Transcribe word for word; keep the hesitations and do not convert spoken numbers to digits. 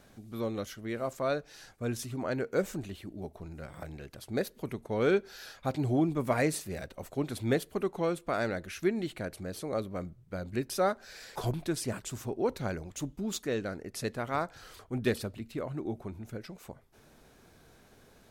ein besonders schwerer Fall, weil es sich um eine öffentliche Urkunde handelt. Das Messprotokoll hat einen hohen Beweiswert. Aufgrund des Messprotokolls bei einer Geschwindigkeitsmessung, also beim, beim Blitzer, kommt es ja zu Verurteilungen, zu Bußgeldern et cetera. Und deshalb liegt hier auch eine Urkundenfälschung vor.